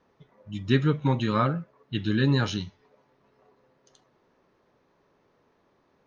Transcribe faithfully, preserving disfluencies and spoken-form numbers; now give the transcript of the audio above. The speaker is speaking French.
du développement durable et de l'énergie.